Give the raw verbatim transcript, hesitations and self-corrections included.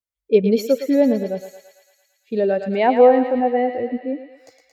eben nicht so fühlen, also dass viele Leute mehr wollen von der Welt irgendwie.